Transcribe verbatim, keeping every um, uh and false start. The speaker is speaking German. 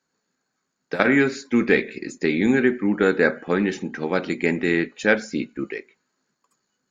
Dariusz Dudek ist der jüngere Bruder der polnischen Torwartlegende Jerzy Dudek.